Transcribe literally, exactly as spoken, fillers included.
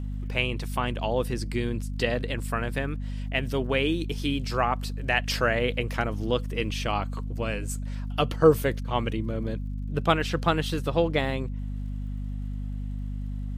Pain to find all of his goons dead in front of him, and the way he dropped that tray and kind of looked in shock was a perfect comedy moment. The Punisher punishes the whole gang.